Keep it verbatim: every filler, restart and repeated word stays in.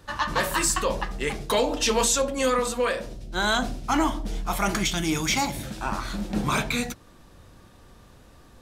Mephisto je kouč osobního rozvoje. A? Ano, a Frankenstein je jeho šéf. A Market